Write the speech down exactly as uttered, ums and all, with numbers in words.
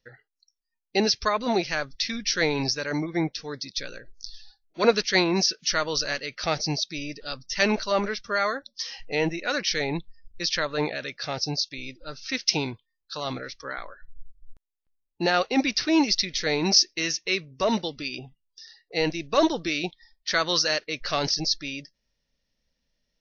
In this problem, we have two trains that are moving towards each other. One of the trains travels at a constant speed of ten kilometers per hour, and the other train is traveling at a constant speed of fifteen kilometers per hour. Now, in between these two trains is a bumblebee, and the bumblebee travels at a constant speed